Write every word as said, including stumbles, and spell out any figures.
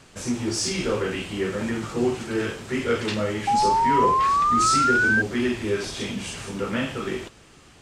I think you see it already here. When you go to the big agglomerations of Europe, you see that the mobility has changed fundamentally.